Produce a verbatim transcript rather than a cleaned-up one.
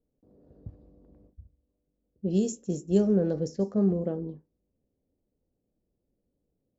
вести сделано на высоком уровне.